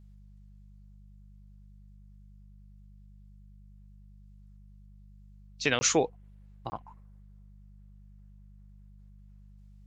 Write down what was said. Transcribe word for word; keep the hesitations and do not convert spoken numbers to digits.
技能树啊，